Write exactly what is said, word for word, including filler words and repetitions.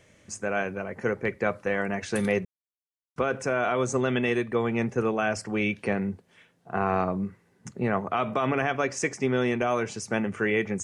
that I that I could have picked up there and actually made. But uh, I was eliminated going into the last week, and um, you know I, I'm going to have like sixty million dollars to spend in free agency.